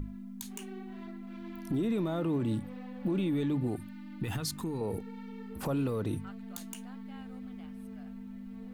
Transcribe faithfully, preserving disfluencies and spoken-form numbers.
Nyiri marori ɓuri welugo ɓe hasko follore.